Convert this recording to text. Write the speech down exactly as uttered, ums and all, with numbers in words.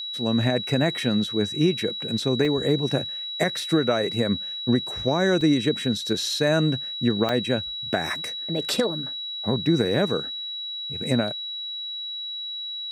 Muslim had connections with Egypt, and so they were able to extradite him, require the Egyptians to send Urijah back. And they kill him. Oh, do they ever? In a